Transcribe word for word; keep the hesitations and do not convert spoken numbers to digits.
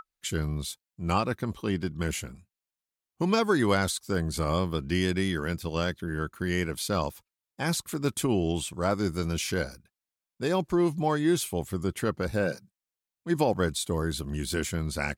actions, not a completed mission. Whomever you ask things of, a deity, your intellect, or your creative self, ask for the tools rather than the shed. They'll prove more useful for the trip ahead. We've all read stories of musicians, actors,